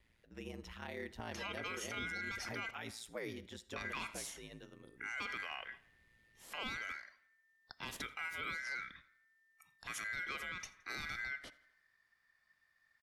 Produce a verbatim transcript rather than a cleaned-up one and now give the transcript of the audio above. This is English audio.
the entire time. It never ends. And I, I swear you just don't expect the end of the movie. After that. After that. After that.